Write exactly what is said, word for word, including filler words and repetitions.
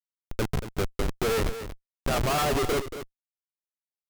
nada más yo creo que